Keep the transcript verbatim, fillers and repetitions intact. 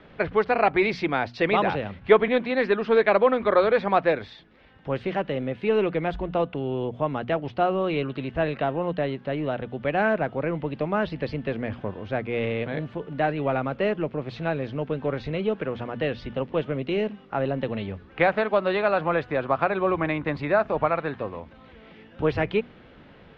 Respuestas rapidísimas. Chemita, ¿qué opinión tienes del uso de carbono en corredores amateurs? Pues fíjate, me fío de lo que me has contado tú, Juanma. Te ha gustado y el utilizar el carbono te, te ayuda a recuperar, a correr un poquito más y te sientes mejor. O sea que ¿Eh? un, da igual amateur, los profesionales no pueden correr sin ello, pero los amateurs, si te lo puedes permitir, adelante con ello. ¿Qué hacer cuando llegan las molestias? ¿Bajar el volumen e intensidad o parar del todo? Pues aquí